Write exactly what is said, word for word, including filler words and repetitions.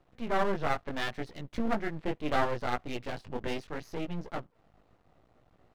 fifty dollars off the mattress and two hundred fifty dollars off the adjustable base for a savings of